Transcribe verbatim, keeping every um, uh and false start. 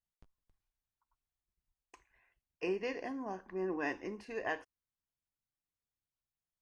Adit and Luqman went into exile.